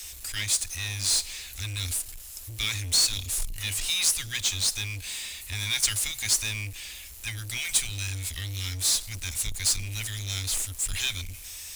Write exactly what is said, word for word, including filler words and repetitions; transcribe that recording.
Christ is enough by himself. If he's the richest, then, and then that's our focus, then, then we're going to live our lives with that focus and live our lives for, for heaven.